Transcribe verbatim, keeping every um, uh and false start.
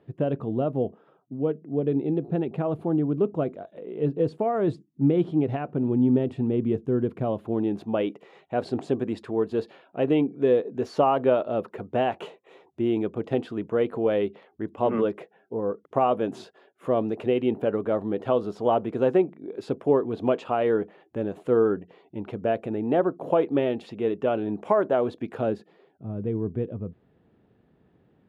hypothetical level what what an independent California would look like. As, as far as making it happen, when you mentioned maybe a third of Californians might have some sympathies towards this, I think the, the saga of Quebec being a potentially breakaway republic mm-hmm. or province from the Canadian federal government tells us a lot, because I think support was much higher than a third in Quebec, and they never quite managed to get it done. And in part, that was because uh, they were a bit of a